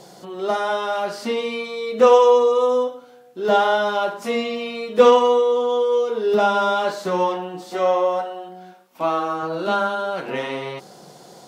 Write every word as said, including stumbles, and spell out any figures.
La si do, la si do, la son son, fa la re.